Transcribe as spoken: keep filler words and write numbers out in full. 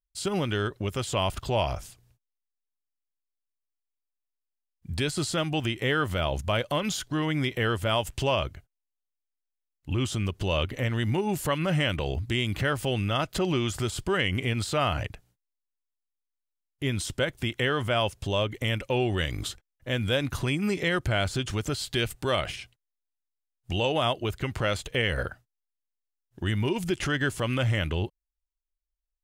Cylinder with a soft cloth. Disassemble the air valve by unscrewing the air valve plug. Loosen the plug and remove from the handle, being careful not to lose the spring inside. Inspect the air valve plug and O-rings, and then clean the air passage with a stiff brush. Blow out with compressed air. Remove the trigger from the handle